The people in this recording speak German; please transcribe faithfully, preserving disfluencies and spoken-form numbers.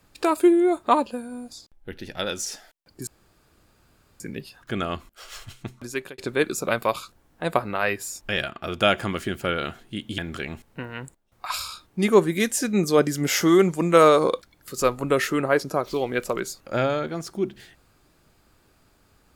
Dafür alles. Wirklich alles. Sie nicht. Genau. Diese gerechte Welt ist halt einfach, einfach nice. Ja, also da kann man auf jeden Fall einbringen. Mhm. Ach, Nico, wie geht's dir denn so an diesem schönen, wunder, ich würde sagen, wunderschönen heißen Tag? So, und jetzt hab ich's. Äh, ganz gut.